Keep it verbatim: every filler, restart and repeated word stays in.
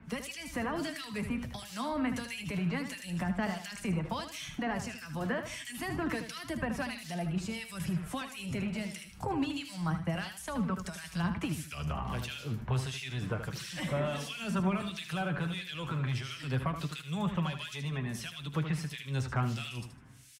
Dățile se laudă că au găsit o nouă metodă inteligentă de încasare a taxei de pod de la Cernavodă, în sensul că toate persoanele de la ghișee vor fi foarte inteligente, cu minimum masterat sau doctorat la activ. Da, da. Deci, poți să și râzi dacă... Oana Zăvoranu declară că nu e deloc îngrijorată de faptul că nu o să mai bage nimeni în seamă după ce se termină scandalul